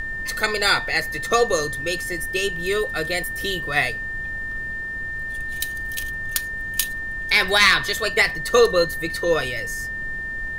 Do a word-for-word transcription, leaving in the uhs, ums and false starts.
coming up as the Towboat makes its debut against Tigre. And wow, just like that, the Towboat's victorious.